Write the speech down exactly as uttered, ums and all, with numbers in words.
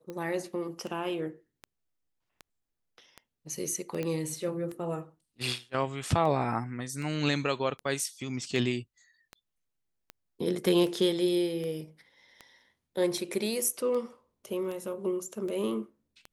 Lars von Trier. Não sei se você conhece, já ouviu falar. Já ouvi falar, mas não lembro agora quais filmes que ele. Ele tem aquele Anticristo, tem mais alguns também.